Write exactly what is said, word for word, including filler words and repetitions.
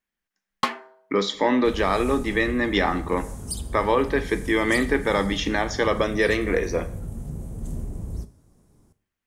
Lo sfondo giallo divenne bianco, stavolta effettivamente per avvicinarsi alla bandiera inglese.